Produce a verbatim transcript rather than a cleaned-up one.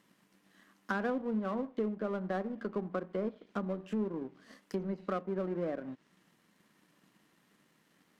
Ara el Bunyol té un calendari que comparteix amb el xurro, que és més propi de l'hivern.